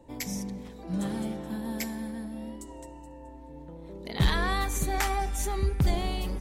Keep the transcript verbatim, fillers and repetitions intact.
my heart. Then I said some things